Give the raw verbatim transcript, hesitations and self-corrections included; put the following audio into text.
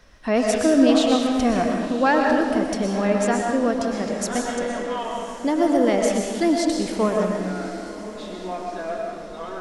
Her exclamation of terror, her wild look at him were exactly what he had expected. Nevertheless, he flinched before them.